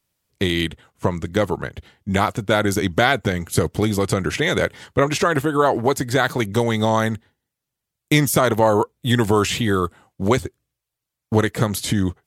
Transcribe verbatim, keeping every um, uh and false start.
aid from the government. Not that that is a bad thing, so please let's understand that. But I'm just trying to figure out what's exactly going on inside of our universe here with when it comes to